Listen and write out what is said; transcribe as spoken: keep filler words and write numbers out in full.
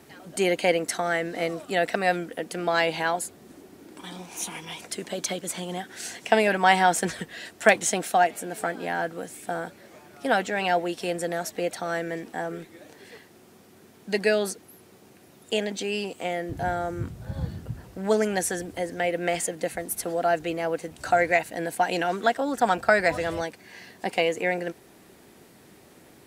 dedicating time and, you know, coming over to my house. Oh, sorry, my toupee tape is hanging out. Coming over to my house and practicing fights in the front yard with, uh, you know, during our weekends and our spare time. And um, the girls' energy and um, willingness has, has made a massive difference to what I've been able to choreograph in the fight. You know, I'm, like all the time I'm choreographing, I'm like, okay, is Erin going to